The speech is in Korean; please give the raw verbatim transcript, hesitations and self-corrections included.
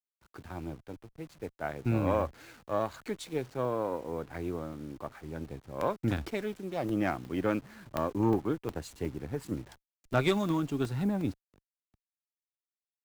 그 다음에부터 또 폐지됐다 해서 음. 어, 학교 측에서 어, 다이원과 관련돼서 특혜를 네. 준 게 아니냐 뭐 이런 어, 의혹을 또 다시 제기를 했습니다. 나경원 의원 쪽에서 해명이